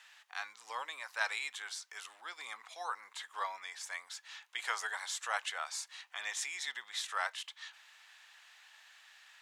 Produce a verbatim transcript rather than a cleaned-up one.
And learning at that age is, is really important to grow in these things because they're going to stretch us. And it's easier to be stretched